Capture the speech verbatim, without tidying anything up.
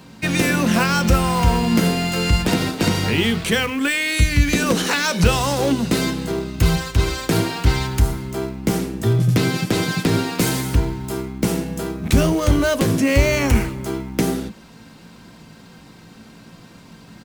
You can leave, you have done. Go another day.